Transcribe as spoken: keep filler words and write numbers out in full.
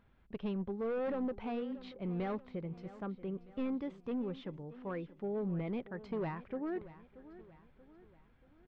became blurred on the page and melted into something indistinguishable for a full minute or two afterward?